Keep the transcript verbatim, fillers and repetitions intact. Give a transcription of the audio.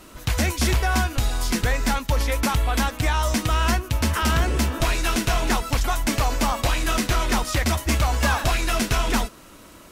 Think she done? She bent and push it back on a gal man. And wine on down, gal push back the bumper. Wine on down, gal shake up the bumper. Wine on down, gal.